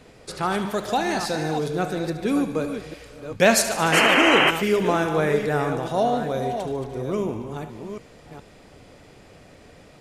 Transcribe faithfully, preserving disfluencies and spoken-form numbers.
It's time for class, and there was nothing to do but best I could feel my way down the hallway toward the room. I